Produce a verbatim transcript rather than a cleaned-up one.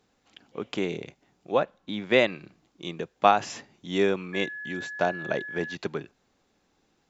Okay, what event in the past year made you stun like vegetable?